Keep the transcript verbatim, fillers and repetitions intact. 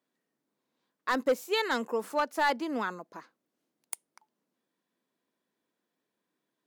Ampesie na nkrofo taa di no anopa.